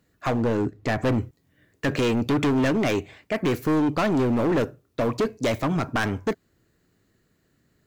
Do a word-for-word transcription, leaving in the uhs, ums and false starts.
Hồng Ngự, Trà Vinh. Thực hiện chủ trương lớn này, các địa phương có nhiều nỗ lực tổ chức giải phóng mặt bằng tích